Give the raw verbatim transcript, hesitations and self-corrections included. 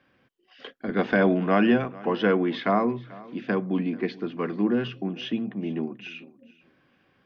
Agafeu una olla, poseu-hi sal i feu bullir aquestes verdures uns cinc minuts.